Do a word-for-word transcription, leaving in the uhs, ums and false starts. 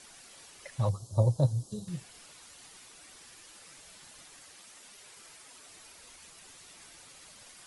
Không, không.